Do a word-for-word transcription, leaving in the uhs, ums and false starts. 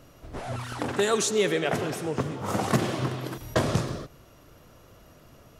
To ja już nie wiem, jak to jest możliwe.